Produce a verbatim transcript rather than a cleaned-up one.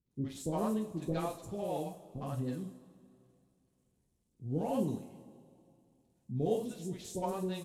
responding to God's call on him wrongly. Moses responding